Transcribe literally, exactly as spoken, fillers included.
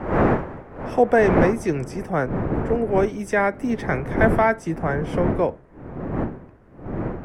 后被美景集团中国一家地产开发集团收购。